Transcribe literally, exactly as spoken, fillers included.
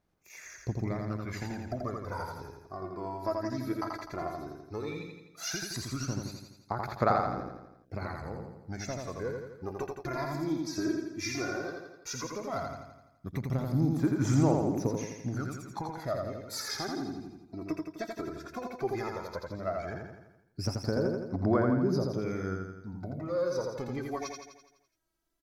Popularne określenie bubel prawny albo wadliwy akt prawny. No i wszyscy słysząc akt prawny, prawo, myślą sobie, no to prawnicy źle przygotowani. No to prawnicy znowu coś, mówiąc kolokwialnie, schrzanili. No to jak to jest? Kto odpowiada w takim razie za te błędy, za te buble, za to niewłaściwe...